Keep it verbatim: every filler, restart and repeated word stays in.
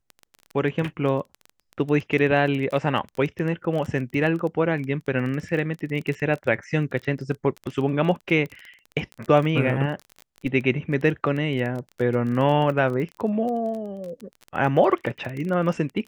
Por ejemplo, tú podés querer a alguien, o sea, no, podéis tener como sentir algo por alguien, pero no necesariamente tiene que ser atracción, ¿cachai? Entonces, por- supongamos que es tu Claro. amiga y te querés meter con ella, pero no la ves como amor, ¿cachai? No, no sentís